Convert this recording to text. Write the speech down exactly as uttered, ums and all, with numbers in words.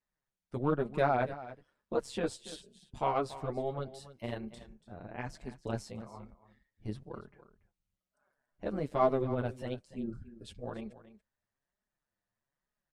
the Word of God, let's just pause for a moment and uh, ask His blessing on His Word. Heavenly Father, we want to thank you this morning